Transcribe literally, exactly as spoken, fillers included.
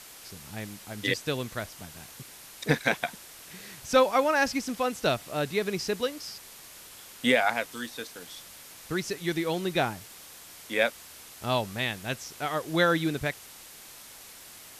So I'm I'm just yeah. still impressed by that. So I want to ask you some fun stuff. Uh, do you have any siblings? Yeah, I have three sisters. Three. Si you're the only guy. Yep. Oh man, that's. Uh, where are you in the pec?